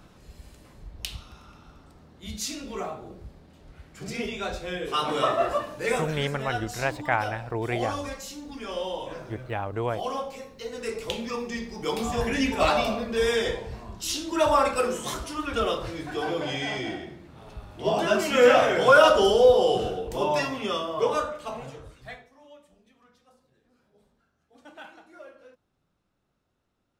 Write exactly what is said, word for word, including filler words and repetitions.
이 친구라고 종이가 제일 바보야. พรุ่งนี้มันวันหยุดราชการนะรู้หรือยังหยุดยาวด้วย 했는데 경경도 있고 명수형 그러니까 많이 있는데 친구라고 하니까 확 줄어들잖아 그 영역이. 너 때문이야. 너야 너. 너 때문이야. 너가 다 보죠. 백 퍼센트 종지부를 찍었습니다.